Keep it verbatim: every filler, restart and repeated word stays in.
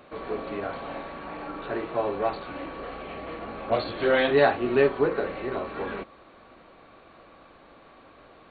Was the uh, how do you call it, Rastafarian? Rastafarian? Yeah, he lived with her, you know, for